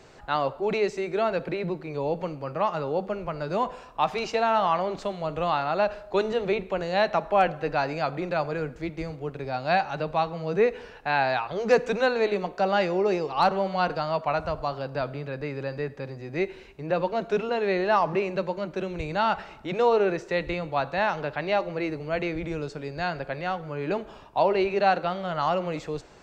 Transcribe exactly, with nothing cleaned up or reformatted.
நாங்கள் கூடிய சீக்கிரம் அந்த ப்ரீ புக்கிங்கை ஓப்பன் பண்ணுறோம். அதை ஓப்பன் பண்ணதும் அஃபிஷியலாக நாங்கள் அனௌன்ஸும் பண்ணுறோம். அதனால் கொஞ்சம் வெயிட் பண்ணுங்கள், தப்பாக எடுத்துக்காதீங்க அப்படின்ற மாதிரி ஒரு ட்வீட்டையும் போட்டிருக்காங்க. அதை பார்க்கும்போது அங்கே திருநெல்வேலி மக்கள்லாம் எவ்வளோ ஆர்வமாக இருக்காங்க படத்தை பார்க்கறது அப்படின்றது இதுலேருந்தே தெரிஞ்சுது. இந்த பக்கம் திருநெல்வேலியில் அப்படியே இந்த பக்கம் திரும்பினீங்கன்னா இன்னொரு ஒரு ஸ்டேட்டையும் பார்த்தேன். அங்கே கன்னியாகுமரி, இதுக்கு முன்னாடி வீடியோவில் சொல்லியிருந்தேன், அந்த கன்னியாகுமரியிலும் அவ்வளோ ஈகராக இருக்காங்க நாலு மணி ஷோஸ்